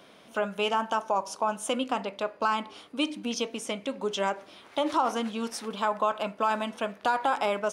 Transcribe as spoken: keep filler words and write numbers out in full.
from Vedanta Foxconn semiconductor plant, which B J P sent to Gujarat. ten thousand youths would have got employment from Tata Airbus